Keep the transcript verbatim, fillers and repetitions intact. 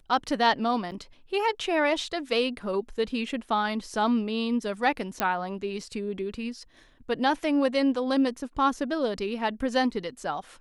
Up to that moment, he had cherished a vague hope that he should find some means of reconciling these two duties, but nothing within the limits of possibility had presented itself.